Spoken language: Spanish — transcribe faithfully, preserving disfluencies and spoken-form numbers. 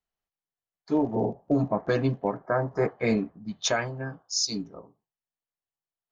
Tuvo un papel importante en "The China Syndrome".